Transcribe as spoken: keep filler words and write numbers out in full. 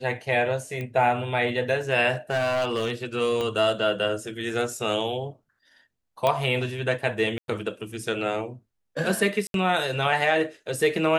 Já quero, assim, estar numa ilha deserta, longe do, da, da, da civilização, correndo de vida acadêmica, vida profissional. Eu sei que isso não é, não é real, eu sei que não